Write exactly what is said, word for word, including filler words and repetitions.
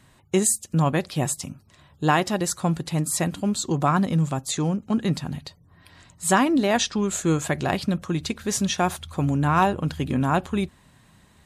ist Norbert Kersting, Leiter des Kompetenzzentrums Urbane Innovation und Internet. Sein Lehrstuhl für vergleichende Politikwissenschaft, Kommunal- und Regionalpolitik